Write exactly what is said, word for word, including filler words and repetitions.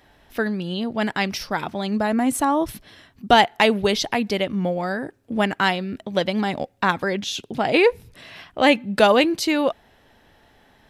for me when I'm traveling by myself, but I wish I did it more when I'm living my average life. Like going to